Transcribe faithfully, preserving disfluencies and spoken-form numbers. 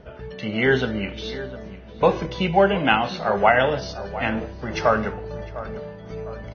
to years of use. Both the keyboard and mouse are wireless and rechargeable.